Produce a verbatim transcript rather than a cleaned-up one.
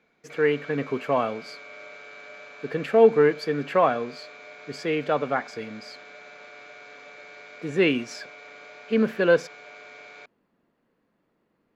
three clinical trials. The control groups in the trials received other vaccines. Disease: Haemophilus